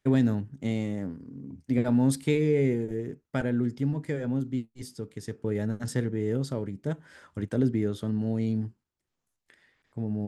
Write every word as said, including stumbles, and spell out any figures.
Bueno, eh, digamos que para el último que habíamos visto que se podían hacer videos ahorita, ahorita los videos son muy, como